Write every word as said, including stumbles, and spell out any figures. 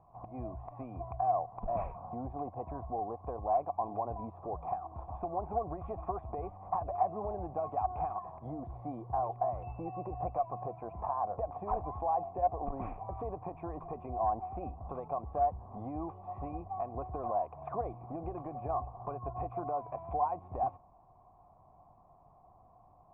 U C L A. Usually pitchers will lift their leg on one of these four counts. So once someone reaches first base, have everyone in the dugout count U C L A. See if you can pick up a pitcher's pattern. Step two is the slide step read. Let's say the pitcher is pitching on C. So they come set, U, C, and lift their leg. It's great. You'll get a good jump. But if the pitcher does a slide step,